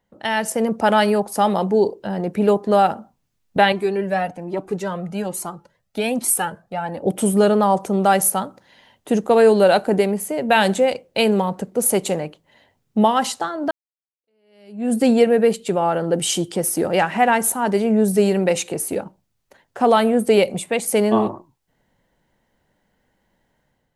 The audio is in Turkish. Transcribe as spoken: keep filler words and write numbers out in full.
Eğer senin paran yoksa ama bu hani pilotluğa ben gönül verdim yapacağım diyorsan, gençsen yani otuzların altındaysan, Türk Hava Yolları Akademisi bence en mantıklı seçenek. Maaştan da e, yüzde yirmi beş civarında bir şey kesiyor. Ya her ay sadece yüzde yirmi beş kesiyor. Kalan yüzde yetmiş beş senin. Aa,